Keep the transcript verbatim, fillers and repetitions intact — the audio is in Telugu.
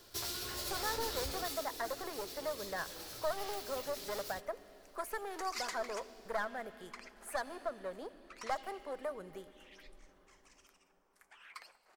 సుమారు రెండు వందల అడుగుల ఎత్తులో ఉన్న కోయిలీ ఘోఘర్ జలపాతం కుసమేలో బహాలో గ్రామానికి సమీపంలోని లఖన్పూర్లో ఉంది.